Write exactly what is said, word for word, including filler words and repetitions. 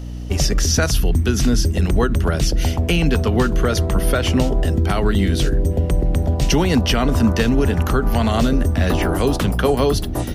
a successful business in WordPress aimed at the WordPress professional and power user. Join Jonathan Denwood and Kurt Von Ahnen as your host and co-host